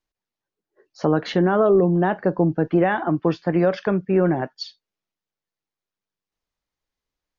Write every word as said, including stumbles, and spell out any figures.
Seleccionar l'alumnat que competirà en posteriors campionats.